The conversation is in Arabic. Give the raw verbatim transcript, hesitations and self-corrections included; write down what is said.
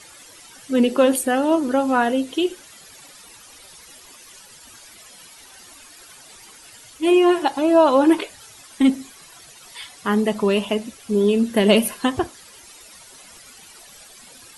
ونيكول سوا، برافو عليكي. ايوه ايوه وانا كمان. عندك واحد اتنين تلاتة.